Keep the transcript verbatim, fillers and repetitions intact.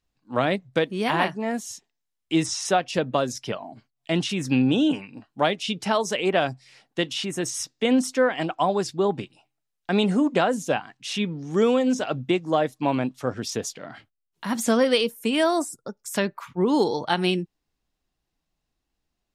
right? But yeah. Agnes is such a buzzkill. And she's mean, right? She tells Ada that she's a spinster and always will be. I mean, who does that? She ruins a big life moment for her sister. Absolutely. It feels so cruel. I mean,